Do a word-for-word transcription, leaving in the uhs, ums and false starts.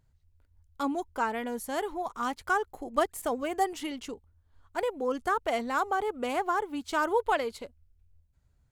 અમુક કારણોસર હું આજકાલ ખૂબ જ સંવેદનશીલ છું અને બોલતા પહેલાં મારે બે વાર વિચારવું પડે છે.